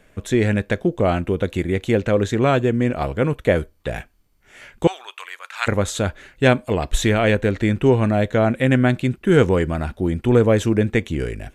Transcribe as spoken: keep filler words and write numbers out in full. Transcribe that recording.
siihen, että kukaan tuota kirjakieltä olisi laajemmin alkanut käyttää. Koulut olivat harvassa ja lapsia ajateltiin tuohon aikaan enemmänkin työvoimana kuin tulevaisuuden tekijöinä.